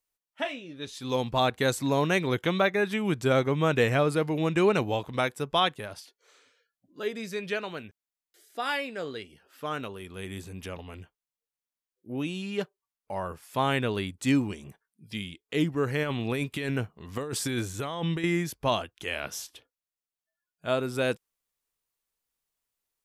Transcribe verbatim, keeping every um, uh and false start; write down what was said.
Hey, this is your Lone Podcast, Lone Angler. Come back at you with Tackle Monday. How's everyone doing? And welcome back to the podcast. Ladies and gentlemen, finally, finally, ladies and gentlemen, we are finally doing the Abraham Lincoln versus Zombies podcast. How does that